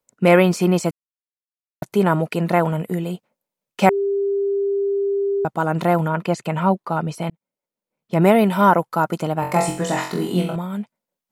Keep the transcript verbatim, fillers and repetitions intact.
Maryn siniset tinamukin reunan yli, palan reunaan kesken haukkaamisen, ja Maryn haarukkaa pitelevä käsi pysähtyi ilmaan.